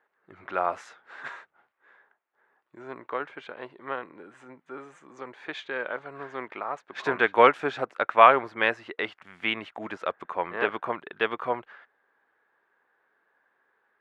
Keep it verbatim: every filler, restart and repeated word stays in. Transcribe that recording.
im Glas. Wieso sind Goldfische eigentlich immer, das ist, das ist so ein Fisch, der einfach nur so ein Glas bekommt. Stimmt, der Goldfisch hat aquariumsmäßig echt wenig Gutes abbekommen. Ja. Der bekommt, der bekommt